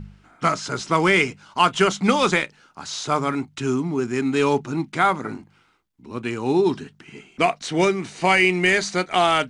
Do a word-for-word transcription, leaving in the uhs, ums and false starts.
This is the way. I just knows it. A southern tomb within the open cavern. Bloody old it be. That's one fine mess that I